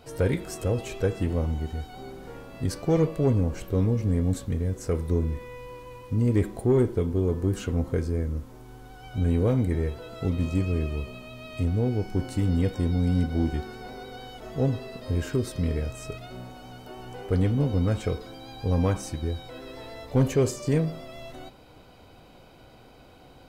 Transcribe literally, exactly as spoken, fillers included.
Старик стал читать Евангелие и скоро понял, что нужно ему смиряться в доме. Нелегко это было бывшему хозяину, но Евангелие убедило его. Иного пути нет ему и не будет. Он решил смиряться. Понемногу начал ломать себя. Кончилось тем,